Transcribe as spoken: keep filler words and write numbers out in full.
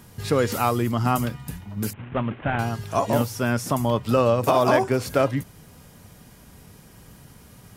Choice Ali Muhammad, Mister Summertime. Uh-oh. You know what I'm saying? Summer of love, all Uh-oh. that good stuff. You